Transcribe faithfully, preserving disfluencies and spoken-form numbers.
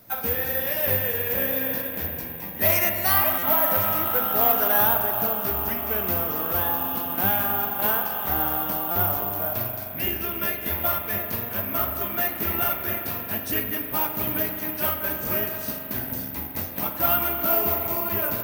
Chicken pox will make you jump and switch. I come and go.